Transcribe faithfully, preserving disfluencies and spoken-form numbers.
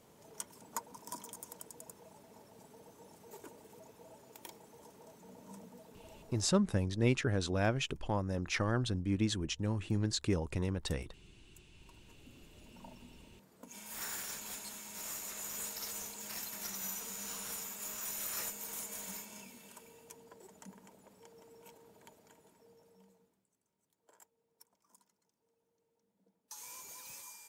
In some things, nature has lavished upon them charms and beauties which no human skill can imitate.